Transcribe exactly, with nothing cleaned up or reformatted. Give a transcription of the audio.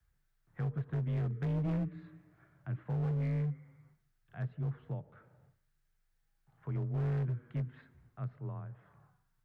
Help us to be obedient and follow you as your flock, for your word gives us life.